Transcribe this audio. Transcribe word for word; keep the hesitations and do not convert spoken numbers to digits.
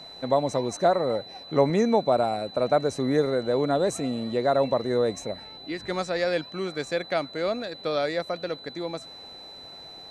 Vamos a buscar lo mismo para tratar de subir de una vez sin llegar a un partido extra. Y es que más allá del plus de ser campeón, todavía falta el objetivo más